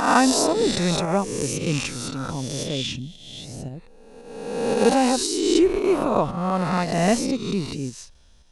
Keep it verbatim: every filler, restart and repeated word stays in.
I'm sorry to interrupt this interesting conversation, she said, but I have stupidly forgotten one of my domestic duties.